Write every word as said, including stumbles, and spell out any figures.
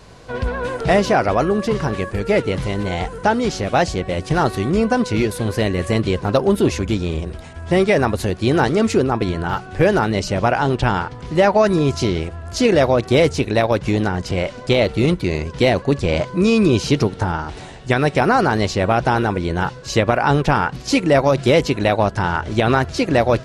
爱夏热瓦龙镇康给表改电站内，当面写把写白，前两岁人当体育松山列站的当到温州修理人，人家那么出地那年手那么一那，票那那写把的安长，两个年纪，几个两个改，几个两个就拿去，改短短，改估计，年年习足他。让那江南那那写把当那么一那，写把的安长，几个两个改，几个两个他，让那几个两个。